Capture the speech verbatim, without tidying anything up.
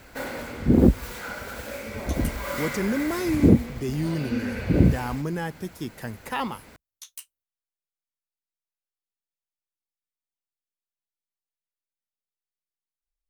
Watannin Mayu da Yuni ne damuna take kankama.